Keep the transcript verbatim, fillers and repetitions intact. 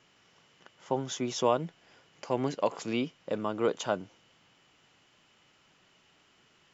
Fong Swee Suan Thomas Oxley and Margaret Chan